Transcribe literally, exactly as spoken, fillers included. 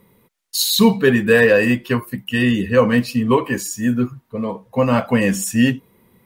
super ideia aí, que eu fiquei realmente enlouquecido quando, quando a conheci.